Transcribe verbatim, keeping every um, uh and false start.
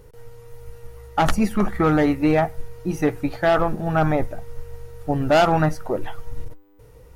Así surgió la idea y se fijaron una meta: fundar una escuela.